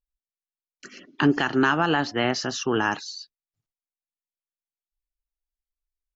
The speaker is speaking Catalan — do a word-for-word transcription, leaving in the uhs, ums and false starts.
Encarnava les deesses solars.